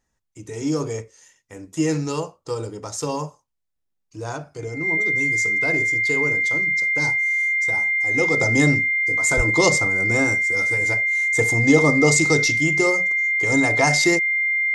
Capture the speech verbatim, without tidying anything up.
Y te digo que entiendo todo lo que pasó, la, pero en un momento tenés que soltar y decir, che, bueno, chon, ya está. O sea, al loco también le pasaron cosas, ¿me entendés? O sea, o sea, se fundió con dos hijos chiquitos, quedó en la calle.